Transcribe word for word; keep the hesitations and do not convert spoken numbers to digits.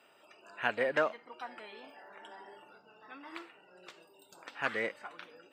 Hadek dok. Hadek.